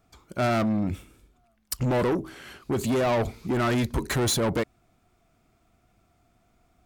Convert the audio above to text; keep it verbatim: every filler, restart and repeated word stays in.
um, model with Yao. You know, he put Curacao back